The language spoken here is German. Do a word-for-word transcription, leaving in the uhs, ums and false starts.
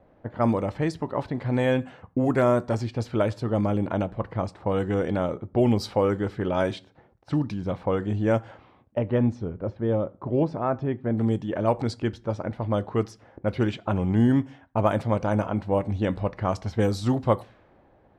Instagram oder Facebook auf den Kanälen oder dass ich das vielleicht sogar mal in einer Podcast-Folge, in einer Bonusfolge vielleicht zu dieser Folge hier ergänze. Das wäre großartig, wenn du mir die Erlaubnis gibst, das einfach mal kurz, natürlich anonym, aber einfach mal deine Antworten hier im Podcast. Das wäre super.